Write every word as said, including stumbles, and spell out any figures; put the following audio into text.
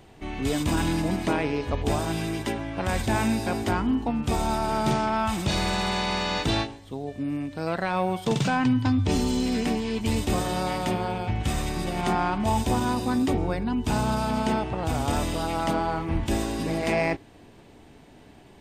เวียงมันหมุนไปกับวันกระชั้นกับสังคมฟังสุขเธอเราสุขกันทั้งทีดีกว่าอย่ามองฟ้าควันด้วยน้ำตาปราบปรางแดด